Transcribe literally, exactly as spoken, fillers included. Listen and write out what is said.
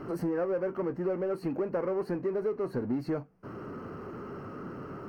señalado de haber cometido al menos cincuenta robos en tiendas de autoservicio.